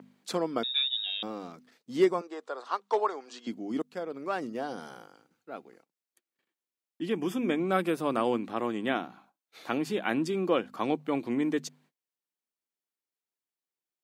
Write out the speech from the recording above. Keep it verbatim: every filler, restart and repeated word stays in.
처럼 말 아, 이해관계에 따라서 한꺼번에 움직이고 이렇게 하려는 거 아니냐라고요. 이게 무슨 맥락에서 나온 발언이냐? 당시 안진걸 광우병 국민대책